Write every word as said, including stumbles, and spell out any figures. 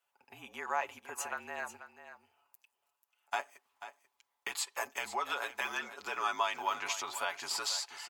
He, you're right. He puts it on them. I, I, it's and, and what? And then, then in my mind wanders to the fact: is this